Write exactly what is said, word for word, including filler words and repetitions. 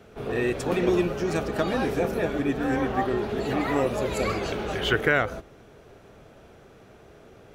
Uh, twenty million Jews have to come in. Definitely, we need, we need bigger, we need more of civilization. Sure.